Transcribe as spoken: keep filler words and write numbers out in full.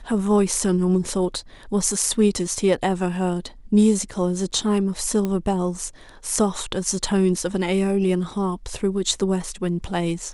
Her voice, Sir Norman thought, was the sweetest he had ever heard, musical as a chime of silver bells, soft as the tones of an aeolian harp through which the west wind plays.